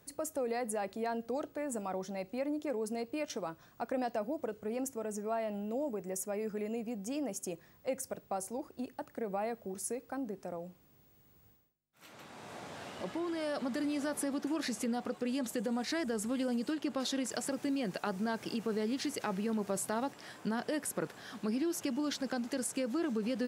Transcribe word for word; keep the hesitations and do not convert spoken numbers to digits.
Пастаўляць за акіян торты, замарожаныя пернікі, рознае печыва. Акрамя таго, прадпрыемства развівае новы для сваёй галіны від дзейнасці, экспарт паслуг і адкрывае курсы кандытараў. Поўная мадэрнізацыя вытворчасці на прадпрыемстве «Дамачай» дазволіла не толькі пашырыць асартымент, аднак і павялічыць аб'ёмы паставак на экспарт. Магілёўскія булачна-кандытарскія вырабы ведаюць